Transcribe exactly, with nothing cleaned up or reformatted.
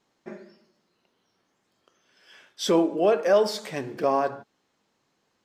So what else can God do?